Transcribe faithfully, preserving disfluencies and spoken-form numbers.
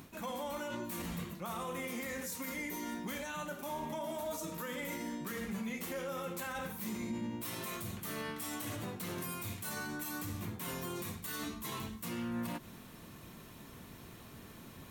Corner, cloudy and sweet, without the pom-poms of rain, bring the nickel tight of feet.